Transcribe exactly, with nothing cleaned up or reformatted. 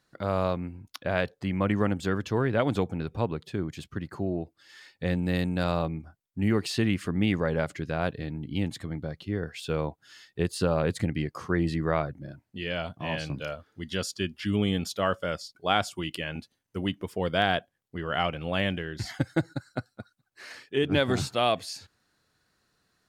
um, at the Muddy Run Observatory. That one's open to the public too, which is pretty cool. And then um, New York City for me right after that, and Ian's coming back here, so it's uh, it's going to be a crazy ride, man. Yeah, awesome. And uh, we just did Julian Starfest last weekend. The week before that, we were out in Landers. It never stops.